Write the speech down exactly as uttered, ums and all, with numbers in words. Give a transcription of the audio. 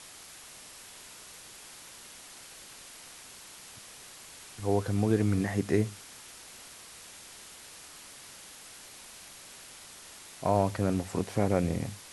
هو كان مجرم من ناحية ايه؟ اه كان المفروض فعلا يعني.